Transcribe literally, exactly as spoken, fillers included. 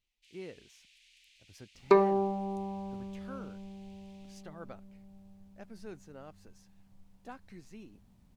is episode ten, The Return of Starbuck. Episode synopsis. Doctor Z